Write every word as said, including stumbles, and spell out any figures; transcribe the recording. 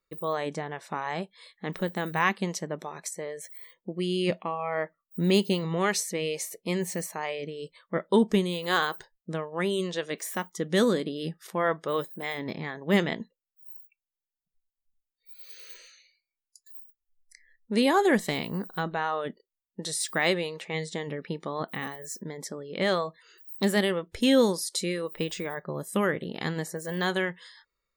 people identify and put them back into the boxes, we are making more space in society. We're opening up the range of acceptability for both men and women. The other thing about describing transgender people as mentally ill is that it appeals to patriarchal authority. And this is another